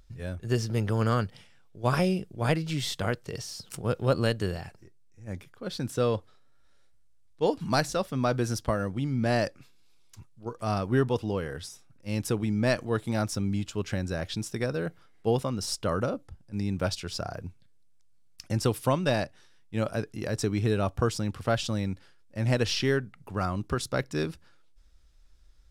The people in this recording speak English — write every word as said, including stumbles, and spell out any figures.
Yeah. This has been going on. Why why did you start this? What what led to that? Yeah, good question. So both myself and my business partner, we met, uh, we were both lawyers. And so we met working on some mutual transactions together, both on the startup and the investor side. And so from that, you know, I, I'd say we hit it off personally and professionally, and, and had a shared ground perspective